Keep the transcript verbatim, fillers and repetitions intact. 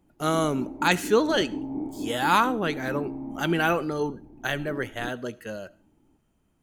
Um, I feel like, yeah, like I don't, I mean, I don't know, I've never had like a